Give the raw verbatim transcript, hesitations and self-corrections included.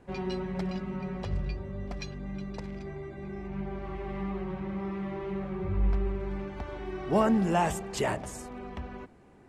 One last chance.